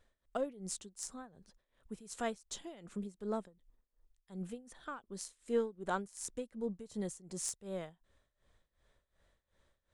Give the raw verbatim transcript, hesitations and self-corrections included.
Odin stood silent, with his face turned from his beloved, and Ving's heart was filled with unspeakable bitterness and despair.